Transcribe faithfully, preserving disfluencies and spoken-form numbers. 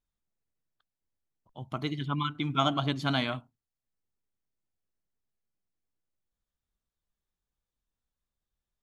Oh, berarti kerja sama tim banget Mas ya di sana ya.